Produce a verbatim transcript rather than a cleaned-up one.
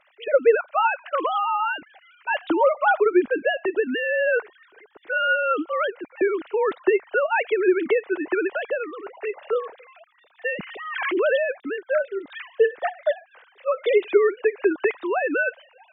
Give me the fun, come on! I swore if I would have been possessive in this! Um, alright, the two, four, six, so I can't really get to this even if I got a little six, so... What if this doesn't... Okay, sure, six and six, why not?